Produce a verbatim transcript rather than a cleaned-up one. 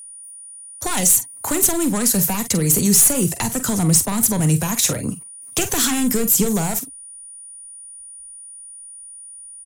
Plus, Quince only works with factories that use safe, ethical, and responsible manufacturing. Get the high-end goods you'll love